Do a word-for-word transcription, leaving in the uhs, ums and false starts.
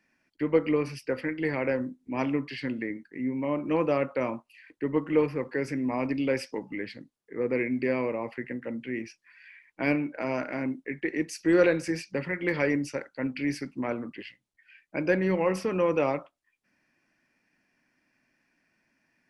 tuberculosis definitely had a malnutrition link. You know that uh, tuberculosis occurs in marginalized population, whether India or African countries. And, uh, and it, its prevalence is definitely high in countries with malnutrition. And then you also know that